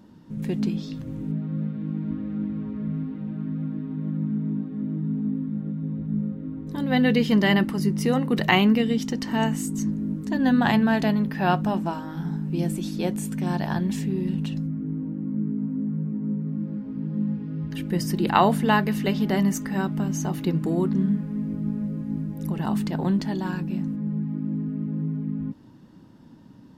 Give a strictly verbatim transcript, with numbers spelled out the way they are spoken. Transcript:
für dich. Und wenn du dich in deiner Position gut eingerichtet hast, dann nimm einmal deinen Körper wahr, wie er sich jetzt gerade anfühlt. Spürst du die Auflagefläche deines Körpers auf dem Boden oder auf der Unterlage?